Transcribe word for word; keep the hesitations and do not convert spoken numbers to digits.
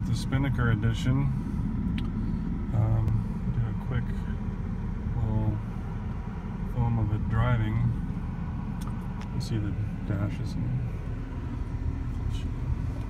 The Spinnaker edition. Um, do a quick little film of it driving. You see the dashes and